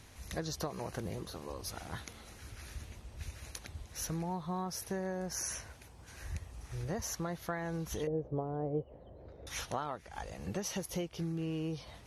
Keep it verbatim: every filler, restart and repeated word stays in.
I just don't know what the names of those are. Some more hostas. And this, my friends, is my flower garden. This has taken me